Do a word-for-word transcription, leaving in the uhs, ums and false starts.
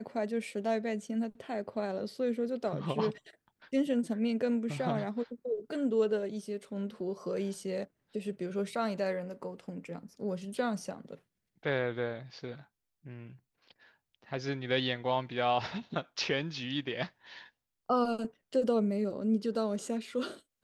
快，就时代变迁的太快了，所以说就导致精神层面跟不上，然后就会有更多的一些冲突和一些就是比如说上一代人的沟通这样子，我是这样想的。对对对，是，嗯，还是你的眼光比较全局一点。呃，这倒没有，你就当我瞎说。